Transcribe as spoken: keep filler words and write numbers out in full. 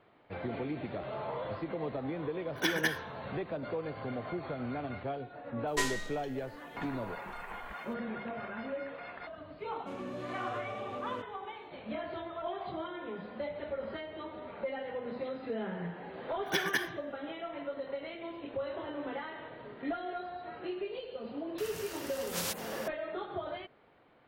Acción política, así como también delegaciones de cantones como Juján, Naranjal, Daule, Playas y Novo. Ya son ocho años de este proceso de la Revolución Ciudadana. Ocho años, compañeros, en donde tenemos y podemos enumerar logros infinitos, muchísimos logros, pero no podemos...